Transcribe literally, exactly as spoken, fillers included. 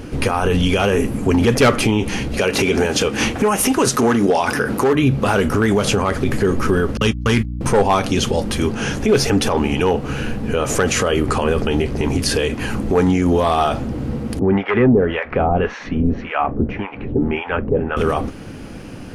Gotta, you gotta, when you get the opportunity, you gotta take advantage of. You know, I think it was Gordy Walker. Gordy had a great Western Hockey League career, played, played pro hockey as well, too. I think it was him telling me, you know, uh, French Fry, he would call me, that was my nickname, he'd say, when you, uh, when you get in there, you gotta seize the opportunity, because you may not get another opportunity.